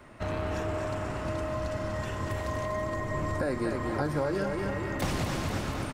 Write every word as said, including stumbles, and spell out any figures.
Pegue a joia.